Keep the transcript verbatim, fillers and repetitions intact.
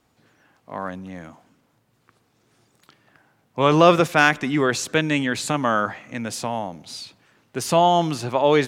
are in you. Well, I love the fact that you are spending your summer in the Psalms. The Psalms have always